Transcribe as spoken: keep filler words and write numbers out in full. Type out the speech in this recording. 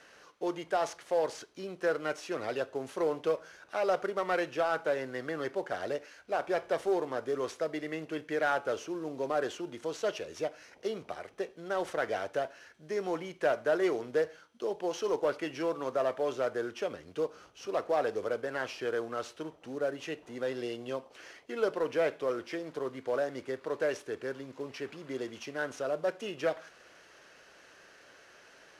o di task force internazionali a confronto. Alla prima mareggiata e nemmeno epocale, la piattaforma dello stabilimento Il Pirata sul lungomare sud di Fossa Cesia è in parte naufragata, demolita dalle onde dopo solo qualche giorno dalla posa del cemento, sulla quale dovrebbe nascere una struttura ricettiva in legno. Il progetto, al centro di polemiche e proteste per l'inconcepibile vicinanza alla battigia,